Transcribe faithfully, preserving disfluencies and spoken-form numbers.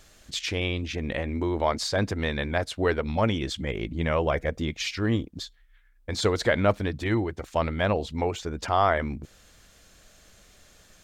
change and, and move on sentiment. And that's where the money is made, you know, like at the extremes. And so it's got nothing to do with the fundamentals most of the time.